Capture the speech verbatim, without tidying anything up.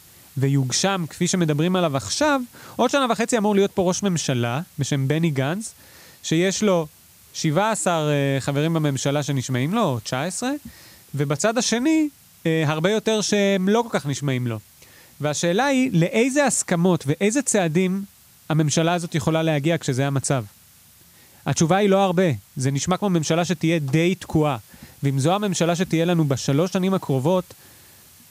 ויוגשם כפי שמדברים עליו עכשיו, עוד שנה וחצי אמור להיות פה ראש ממשלה, בשם בני גנץ, שיש לו שבעה עשר חברים בממשלה שנשמעים לו, או תשע עשרה, ובצד השני, הרבה יותר שהם לא כל כך נשמעים לו. והשאלה היא, לאיזה הסכמות ואיזה צעדים הממשלה הזאת יכולה להגיע כשזה המצב? התשובה היא לא הרבה. זה נשמע כמו ממשלה שתהיה די תקועה. ואם זו הממשלה שתהיה לנו בשלוש שנים הקרובות,